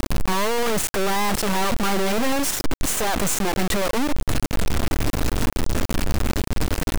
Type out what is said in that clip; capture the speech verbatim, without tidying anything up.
always glad to help my neighbors, said the Snap Turtle.